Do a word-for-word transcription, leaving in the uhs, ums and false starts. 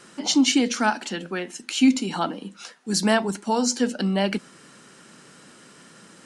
The attention she attracted with "Cutie Honey" was met with positive and negative.